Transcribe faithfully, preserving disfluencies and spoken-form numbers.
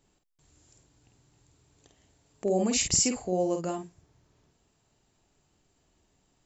помощь психолога